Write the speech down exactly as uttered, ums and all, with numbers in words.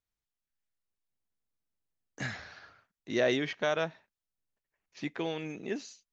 E aí os caras ficam nisso.